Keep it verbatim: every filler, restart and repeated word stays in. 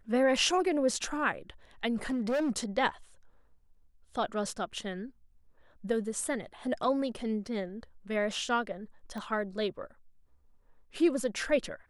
Vereshchagin was tried and condemned to death, thought Rostopchin, though the Senate had only condemned Vereshchagin to hard labor. He was a traitor,